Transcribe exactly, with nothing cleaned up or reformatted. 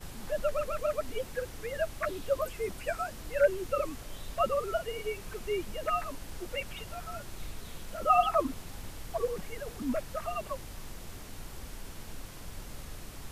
गतभगवद्गीतत्वेन पञ्चवर्षेभ्यः निरन्तरम् अधोन्नतिः कृते यदा उपेक्षितः तदा अहम् क्रोधेन उन्मत्तः अभवम्।